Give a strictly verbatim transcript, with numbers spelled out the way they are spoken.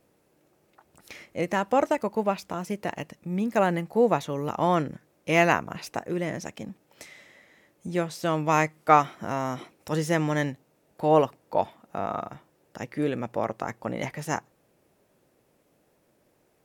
Eli tämä portaikko kuvastaa sitä, että minkälainen kuva sulla on elämästä yleensäkin. Jos se on vaikka äh, tosi semmoinen kolkko äh, tai kylmä portaikko, niin ehkä sä